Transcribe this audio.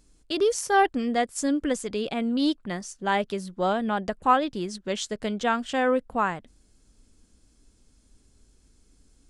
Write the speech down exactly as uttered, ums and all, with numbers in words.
It is certain that simplicity and meekness, like his, were not the qualities which the conjuncture required.